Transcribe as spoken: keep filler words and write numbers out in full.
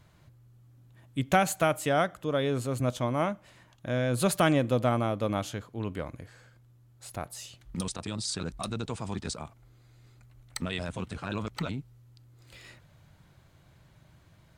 I ta stacja, która jest zaznaczona, zostanie dodana do naszych ulubionych stacji. No stations select added to favorites a. Na je forty play.